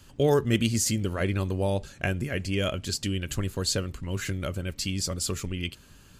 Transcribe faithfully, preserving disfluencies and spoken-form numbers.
Or maybe he's seen the writing on the wall and the idea of just doing a twenty-four seven promotion of N F Ts on a social media